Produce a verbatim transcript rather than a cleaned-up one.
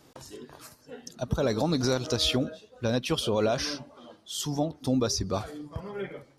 Après la grande exaltation, la nature se relâche, souvent tombe assez bas.